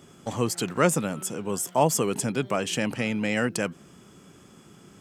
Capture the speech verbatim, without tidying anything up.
hosted residents. It was also attended by Champaign Mayor Deb